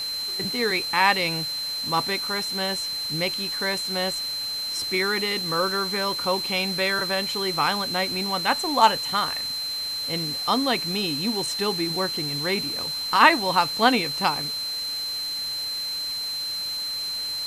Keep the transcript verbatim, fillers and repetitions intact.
In theory, adding Muppet Christmas, Mickey Christmas, Spirited, Murderville, Cocaine Bear eventually, Violent Night, Mean One, that's a lot of time. And unlike me, you will still be working in radio. I will have plenty of time.